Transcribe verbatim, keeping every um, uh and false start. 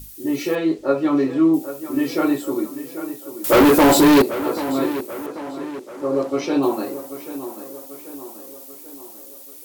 Les chats aviant les zoos, les chats les souris. Venez foncer dans notre chaîne en air.